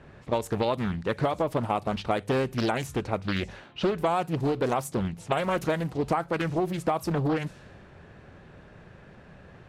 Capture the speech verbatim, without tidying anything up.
Draus geworden. Der Körper von Hartmann streikte, die Leiste tat weh. Schuld war die hohe Belastung. Zweimal Training pro Tag bei den Profis, dazu eine hohe